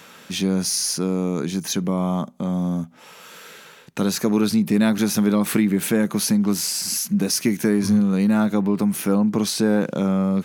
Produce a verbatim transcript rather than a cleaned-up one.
že, s, že třeba uh, ta deska bude znít jinak, protože jsem vydal Free Wi-Fi jako single z desky, který zněl jinak a byl tam film prostě, uh,